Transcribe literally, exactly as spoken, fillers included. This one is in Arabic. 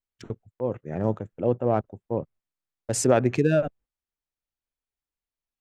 الكفار، يعني هو كان في الأول تبع الكفار، بس بعد كده